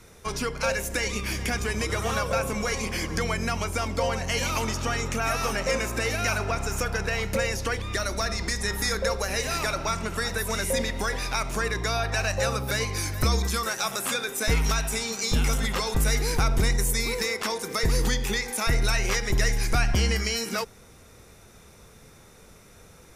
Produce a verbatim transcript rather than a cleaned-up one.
Trip out of state, country nigga wanna buy some weight. Doing numbers, I'm going eight on these train clouds on the interstate. Gotta watch the circle, they ain't playing straight. Gotta watch these bitches feel dope with hate. Gotta watch my friends, they wanna see me break. I pray to God that I elevate. Flow journal, I facilitate. My team eat cause we rotate. I plant the seed, then cultivate. We click tight like heaven gate. By any means, no.